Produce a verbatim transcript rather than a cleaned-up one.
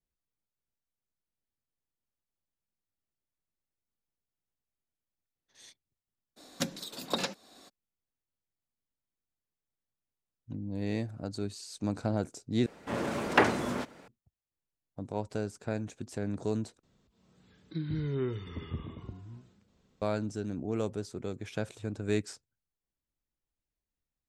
Nee, also ich, man kann halt, jeder, man braucht da jetzt keinen speziellen Grund, Wahlen sind, im Urlaub ist oder geschäftlich unterwegs.